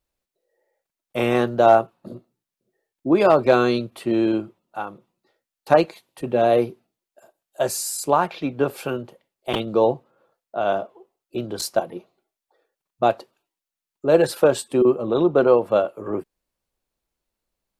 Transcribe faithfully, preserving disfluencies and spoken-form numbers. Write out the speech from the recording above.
And uh, we are going to um, take today a slightly different angle uh, in the study. But let us first do a little bit of a review.